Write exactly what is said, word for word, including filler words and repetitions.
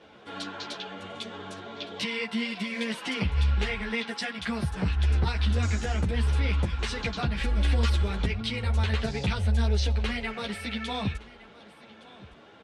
D D D U S D 내가 letar 전이 코스나 아킬라가 다른 best fit 시간반의 흠은 force one 내 기나만의 답이 가사나로 조금 매냐 말이 쓰기 뭐